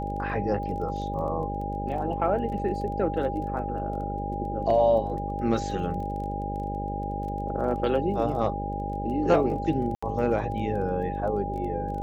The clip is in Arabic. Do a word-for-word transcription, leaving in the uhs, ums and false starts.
حاجه كده ف... يعني حوالي ستة وثلاثين حلقة اه مثلا آه، فلذيذ يعني. اه لذيذ لا أوي يعني. ممكن والله الواحد ي- يحاول ي-